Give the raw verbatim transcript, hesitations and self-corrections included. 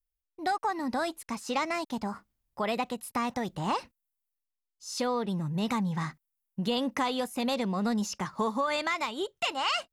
どこのドイツか知らないけど、これだけ伝えといて。勝利の女神は、限界を責める者にしか微笑まないってね。